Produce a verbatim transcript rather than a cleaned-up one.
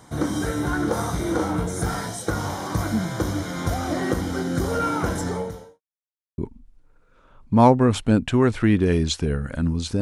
Marlborough spent two or three days there and was then